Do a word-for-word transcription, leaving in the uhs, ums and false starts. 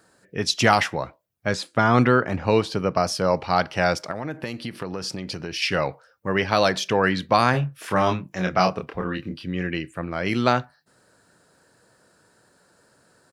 It's Joshua. As founder and host of the Basel podcast, I want to thank you for listening to this show, where we highlight stories by, from, and about the Puerto Rican community from La Isla